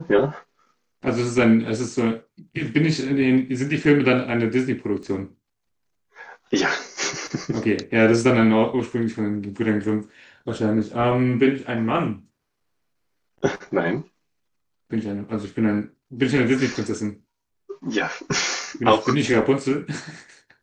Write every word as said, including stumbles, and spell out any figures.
Ja. Also es ist ein, es ist so, bin ich in den, sind die Filme dann eine Disney-Produktion? Ja. Okay, ja, das ist dann ein, ursprünglich von den Brüdern Grimm wahrscheinlich. Ähm, bin ich ein Mann? Nein. Bin ich ein, also ich bin ein, bin ich eine Disney-Prinzessin? Ja. Bin ich, Auch. bin ich Rapunzel?